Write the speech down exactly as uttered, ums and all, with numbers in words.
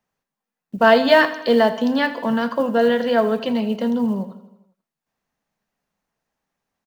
Bahia El Atinak honako udalerri hauekin egiten du muga.